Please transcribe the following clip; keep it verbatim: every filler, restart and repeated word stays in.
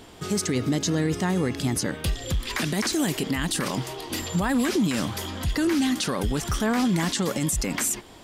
History of medullary thyroid cancer. I bet you like it natural. Why wouldn't you? Go natural with Clairol Natural Instincts.